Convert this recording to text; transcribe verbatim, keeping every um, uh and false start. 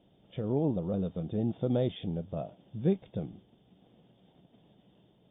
Capture all the relevant information about victim.